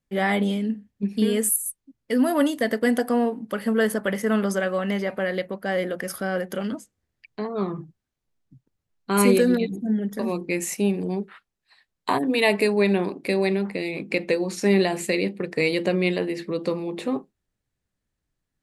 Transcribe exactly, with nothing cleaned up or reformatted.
Targaryen, y Ujú. es, es muy bonita. Te cuenta cómo, por ejemplo, desaparecieron los dragones ya para la época de lo que es Juego de Tronos. Ah, Sí, ay, entonces me oye, gusta mucho. como que sí, ¿no? Ah, mira, qué bueno, qué bueno que, que te gusten las series porque yo también las disfruto mucho.